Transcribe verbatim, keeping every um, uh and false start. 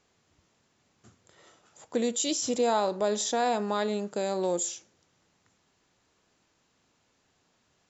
включи сериал большая маленькая ложь